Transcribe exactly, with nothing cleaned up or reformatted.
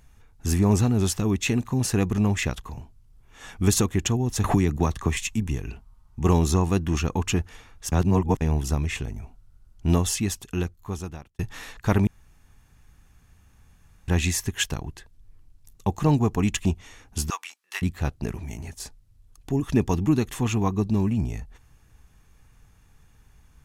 Związane zostały cienką srebrną siatką. Wysokie czoło cechuje gładkość i biel. Brązowe, duże oczy spadną w zamyśleniu. Nos jest lekko zadarty, karmi razisty kształt. Okrągłe policzki zdobi delikatny rumieniec. Pulchny podbródek tworzy łagodną linię,